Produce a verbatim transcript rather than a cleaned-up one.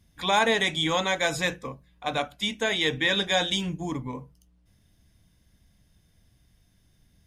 Klare regiona gazeto, adaptita je belga Limburgo.